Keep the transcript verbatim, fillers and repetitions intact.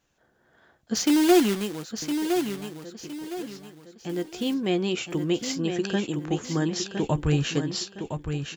A similar unit was created, and the team managed to make significant improvements to operations.